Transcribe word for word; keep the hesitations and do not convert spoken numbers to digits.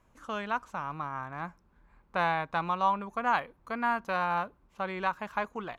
เคยรักษาหมานะแต่แต่มาลองดูก็ได้ก็น่าจะสรีระคล้ายๆคุณแหละ